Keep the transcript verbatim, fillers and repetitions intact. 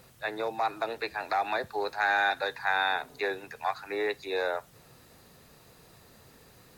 anh nhôm ban đăng từ hàng đào mấy phù tha đôi tha dừng ngõ khăn đi chia